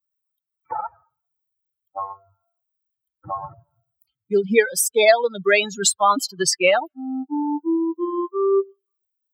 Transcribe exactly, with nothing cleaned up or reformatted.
You'll hear a scale and the brain's response to the scale.